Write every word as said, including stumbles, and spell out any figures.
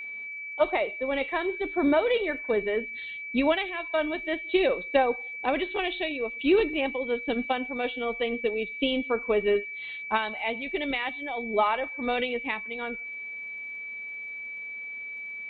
Okay, so when it comes to promoting your quizzes, you want to have fun with this too. So I would just want to show you a few examples of some fun promotional things that we've seen for quizzes. Um, as you can imagine, a lot of promoting is happening on